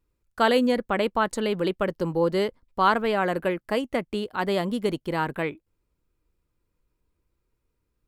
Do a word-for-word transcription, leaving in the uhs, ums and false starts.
கலைஞர் படைப்பாற்றலை வெளிப்படுத்தும்போது பார்வையாளர்கள் கைதட்டி அதை அங்கீகரிக்கிறார்கள்.